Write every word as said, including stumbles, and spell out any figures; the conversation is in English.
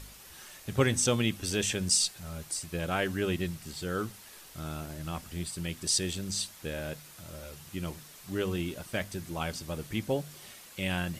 and put in so many positions uh, to, that I really didn't deserve, uh, and opportunities to make decisions that uh, you know really affected the lives of other people. And